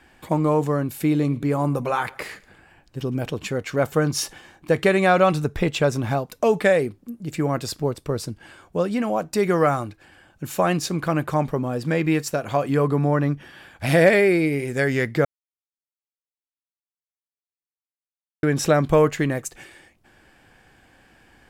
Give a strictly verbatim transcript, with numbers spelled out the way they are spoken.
hungover and feeling beyond the black. Little Metal Church reference. That getting out onto the pitch hasn't helped. Okay, if you aren't a sports person. Well, you know what? Dig around and find some kind of compromise. Maybe it's that hot yoga morning. Hey, there you go. Doing slam poetry next.